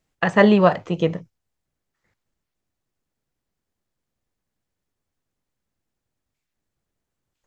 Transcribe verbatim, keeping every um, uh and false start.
اسلي وقتي كده.